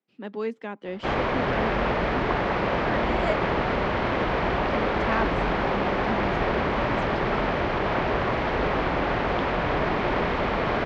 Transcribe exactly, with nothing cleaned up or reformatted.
My boys got their shit together.